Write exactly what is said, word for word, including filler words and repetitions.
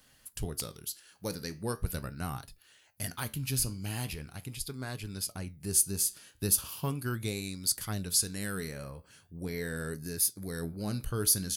towards others, whether they work with them or not. And I can just imagine, I can just imagine this, I, this, this, this Hunger Games kind of scenario where this, where one person is